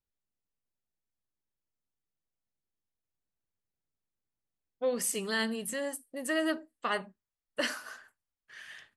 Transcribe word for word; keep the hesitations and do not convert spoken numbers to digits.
不行啦，你这你这个是把